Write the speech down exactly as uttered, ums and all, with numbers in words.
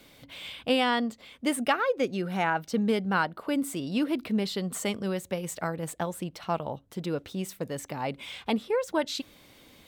And this guide that you have to mid-mod Quincy, you had commissioned Saint Louis-based artist Elsie Tuttle to do a piece for this guide. And here's what she